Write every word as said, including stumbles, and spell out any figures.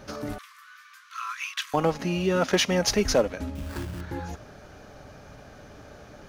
uh, ate one of the uh, fishman steaks out of it.